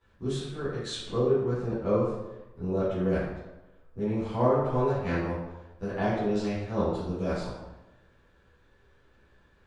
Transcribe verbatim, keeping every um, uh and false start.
Lucifer exploded with an oath and leapt erect, leaning hard upon the handle that acted as a helm to the vessel.